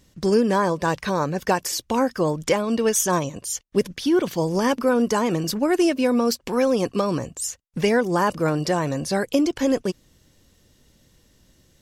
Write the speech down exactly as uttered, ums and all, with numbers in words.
Blue Nile dot com have got sparkle down to a science with beautiful lab-grown diamonds worthy of your most brilliant moments. Their lab-grown diamonds are independently...